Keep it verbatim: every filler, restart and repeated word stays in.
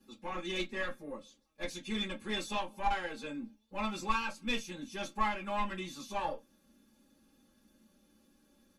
was part of the eighth Air Force, executing the pre-assault fires in one of his last missions just prior to Normandy's assault.